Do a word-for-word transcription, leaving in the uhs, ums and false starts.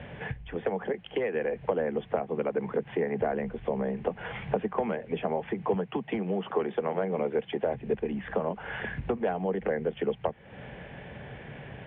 Ci possiamo chiedere qual è lo stato della democrazia in Italia in questo momento, ma siccome diciamo, come tutti i muscoli se non vengono esercitati deperiscono, dobbiamo riprenderci lo spazio.